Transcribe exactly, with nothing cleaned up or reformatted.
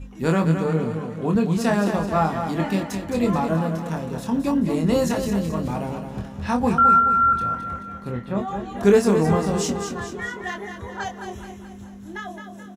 여러분들 오늘 이사야서가 이렇게 특별히 말하는 듯한 성경 내내 사실은 이건 말하고 있고 있죠. 그렇죠? 그래서 로마서 십